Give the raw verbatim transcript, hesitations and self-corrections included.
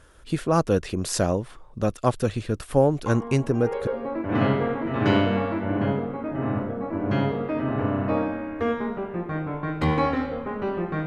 He flattered himself that after he had formed an intimate